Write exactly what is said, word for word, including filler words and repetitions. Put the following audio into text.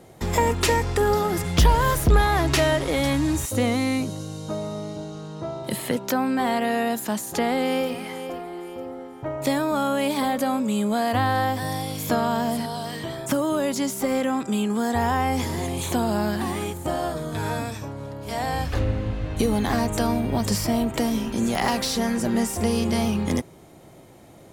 Head tattoos, trust my gut instinct. If it don't matter if I stay, then what we had don't mean what I thought. The words you say don't mean what I thought. You and I don't want the same thing, and your actions are misleading. And